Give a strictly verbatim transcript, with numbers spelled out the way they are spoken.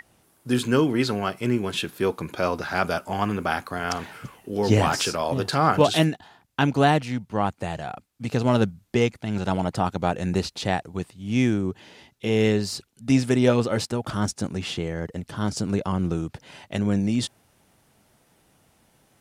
there's no reason why anyone should feel compelled to have that on in the background or yes. watch it all yes. the time. Well, Just, and I'm glad you brought that up, because one of the big things that I want to talk about in this chat with you is these videos are still constantly shared and constantly on loop. And when these